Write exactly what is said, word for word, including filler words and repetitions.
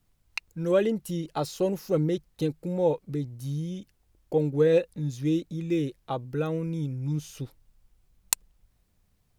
Nuɔ́lin ti asɔ́n fwɛ mɛ́kɛ́ kúmɔ bɛ́jǐ kɔ́ŋgwɛ́ nzẅɛ́ ílê ablánŋ́ ní núsú.